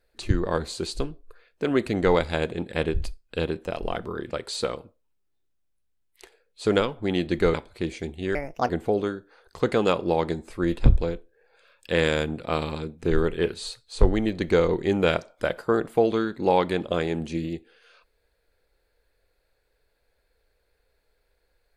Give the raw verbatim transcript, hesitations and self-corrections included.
to our system, then we can go ahead and edit, edit that library like so. So now we need to go to application here, login folder, click on that login three template, and uh, there it is. So we need to go in that, that current folder, login img,